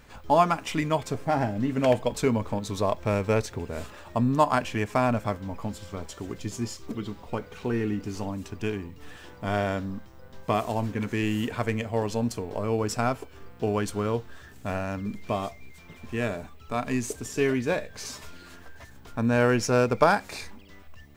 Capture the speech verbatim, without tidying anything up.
I'm actually not a fan, even though I've got two of my consoles up uh, vertical there, I'm not actually a fan of having my consoles vertical, which is this was quite clearly designed to do. Um, but I'm going to be having it horizontal. I always have, always will. Um, but yeah, that is the Series X. And there is uh, the back.